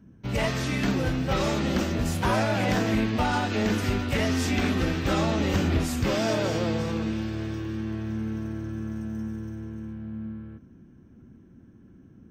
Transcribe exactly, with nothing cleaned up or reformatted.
Get you alone in this world. I can't be bothered to get you alone in this world.